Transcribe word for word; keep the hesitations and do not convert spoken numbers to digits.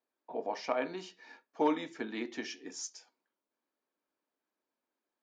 aber wahrscheinlich polyphyletisch ist.